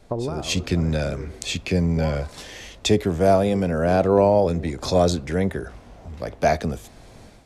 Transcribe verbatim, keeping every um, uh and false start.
so that she can uh, she can uh, take her Valium and her Adderall and be a closet drinker, like back in the